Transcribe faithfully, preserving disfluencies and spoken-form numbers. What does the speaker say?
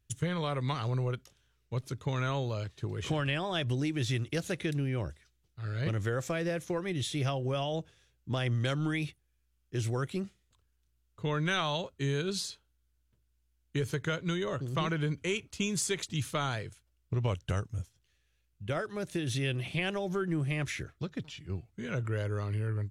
He's paying a lot of money. I wonder what it, what's the Cornell uh, tuition? Cornell, I believe, is in Ithaca, New York. All right. Want to verify that for me to see how well my memory is working? Cornell is Ithaca, New York, mm-hmm. founded in eighteen sixty-five. What about Dartmouth? Dartmouth is in Hanover, New Hampshire. Look at you. We had a grad around here.